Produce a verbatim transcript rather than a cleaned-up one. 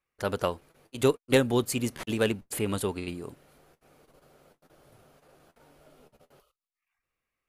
था बताओ, जो इंडियन बोथ सीरीज पहली वाली फेमस हो गई हो।